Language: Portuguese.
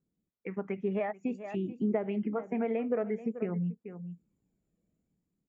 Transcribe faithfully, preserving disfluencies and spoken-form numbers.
Eu vou ter que reassistir. Ainda bem que você me lembrou desse filme.